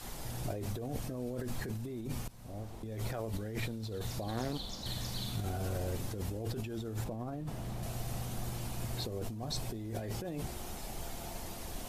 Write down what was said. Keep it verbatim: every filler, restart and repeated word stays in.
I don't know what it could be. All the uh, calibrations are fine. Uh, the voltages are fine. So it must be, I think,